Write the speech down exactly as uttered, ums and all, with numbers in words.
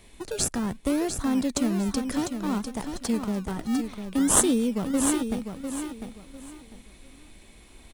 Scott thereupon determined to cut off that particular button and see what would happen.